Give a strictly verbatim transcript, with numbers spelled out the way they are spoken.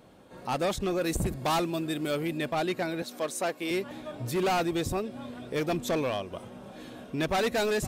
आदर्श नगर स्थित बाल मंदिर में अभी नेपाली कांग्रेस पर्सा के जिला अधिवेशन एकदम चल रहा बा। नेपाली कांग्रेस